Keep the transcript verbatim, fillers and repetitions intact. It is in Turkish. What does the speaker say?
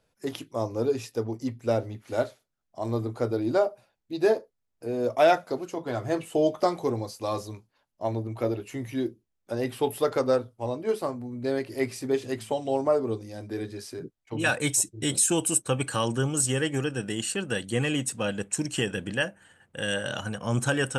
ekipmanları işte bu ipler mipler anladığım kadarıyla. Bir de e, ayakkabı çok önemli. Hem soğuktan koruması lazım anladığım kadarıyla. Çünkü yani eksi otuza kadar falan diyorsan bu demek ki eksi beş, eksi on normal buranın yani derecesi. Çok Ya eksi, eksi otuz tabii kaldığımız yere göre de değişir de genel itibariyle Türkiye'de bile e, hani Antalya